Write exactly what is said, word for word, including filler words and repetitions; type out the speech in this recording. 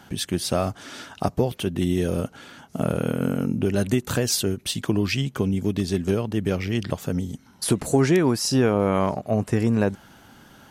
puisque ça apporte des euh, euh, de la détresse psychologique au niveau des éleveurs, des bergers et de leurs familles. Ce projet aussi euh, entérine la